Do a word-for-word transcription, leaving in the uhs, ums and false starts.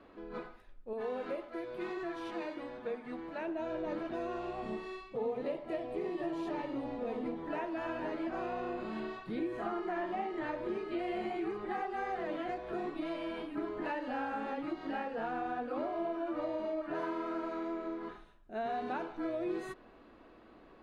Oh, elle était une chaloupe, youpla la la lira. Oh, elle était une chaloupe, youpla la la lira, qui s'en allait naviguer, youpla la la coguer, youpla la, youpla la, lo lo la. Un matelot